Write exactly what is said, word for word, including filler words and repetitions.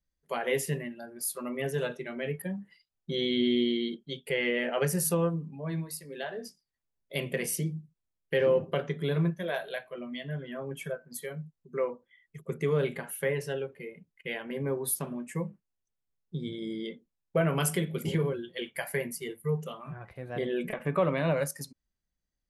parecen en las gastronomías de Latinoamérica y, y que a veces son muy, muy similares entre sí, pero particularmente la, la colombiana me llama mucho la atención. Por ejemplo, el cultivo del café es algo que, que a mí me gusta mucho y, bueno, más que el cultivo, el, el café en sí, el fruto, ¿no? Ah, ok, Y dale. el café colombiano, la verdad es que es